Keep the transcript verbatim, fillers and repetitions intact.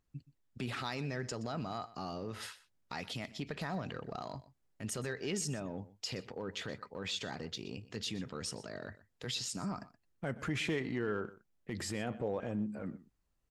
behind their dilemma of, I can't keep a calendar well. And so there is no tip or trick or strategy that's universal there. There's just not. I appreciate your example. And um,